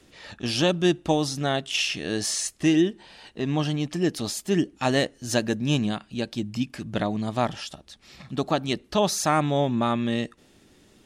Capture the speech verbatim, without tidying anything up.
żeby poznać styl, może nie tyle co styl, ale zagadnienia, jakie Dick brał na warsztat. Dokładnie to samo mamy